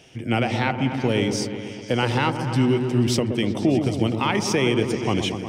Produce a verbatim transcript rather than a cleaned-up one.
not a happy place, and I have to do it through something cool, because when I say it, it's a punishment.